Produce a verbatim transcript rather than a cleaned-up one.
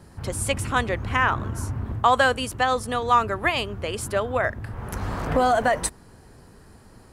to six hundred pounds. Although these bells no longer ring, they still work. Well, about